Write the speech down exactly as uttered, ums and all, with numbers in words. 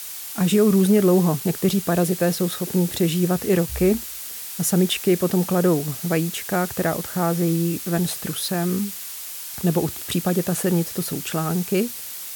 a žijou různě dlouho. Někteří parazité jsou schopní přežívat i roky a samičky potom kladou vajíčka, která odcházejí ven s trusem, nebo v případě tasenic to jsou články